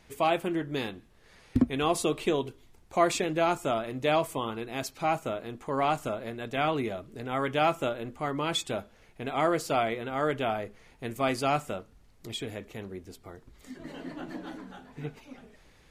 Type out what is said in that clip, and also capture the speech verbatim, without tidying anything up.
five hundred men, and also killed Parshandatha and Dalphon and Aspatha and Poratha and Adalia and Aradatha and Parmashta and Arasai and Aradai and Vaizatha. I should have had Ken read this part.